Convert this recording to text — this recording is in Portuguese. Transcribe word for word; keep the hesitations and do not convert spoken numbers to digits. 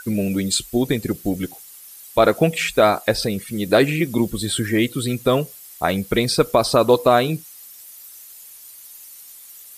o mundo em disputa entre o público. Para conquistar essa infinidade de grupos e sujeitos, então, a imprensa passa a adotar a